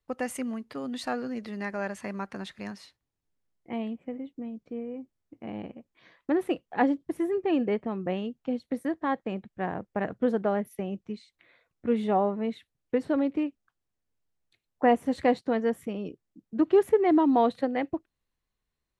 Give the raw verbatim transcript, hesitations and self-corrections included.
Acontece muito nos Estados Unidos, né? A galera sai matando as crianças. É, infelizmente. É... Mas assim, a gente precisa entender também que a gente precisa estar atento para para os adolescentes, para os jovens, principalmente com essas questões assim, do que o cinema mostra, né?